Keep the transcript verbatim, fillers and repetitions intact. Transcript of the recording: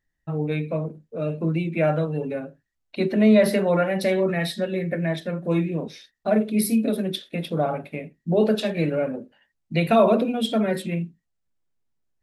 हो गई, कव- अ, कुलदीप यादव हो गया, कितने ही ऐसे बॉलर हैं, चाहे वो नेशनल इंटरनेशनल कोई भी हो, हर किसी पे उसने छक्के छुड़ा रखे हैं। बहुत अच्छा खेल रहा है वो। देखा होगा तुमने उसका मैच भी।